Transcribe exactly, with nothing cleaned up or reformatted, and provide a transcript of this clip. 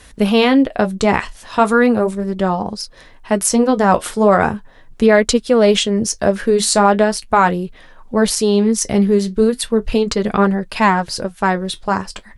The hand of death, hovering over the dolls, had singled out Flora, the articulations of whose sawdust body were seams and whose boots were painted on her calves of fibrous plaster.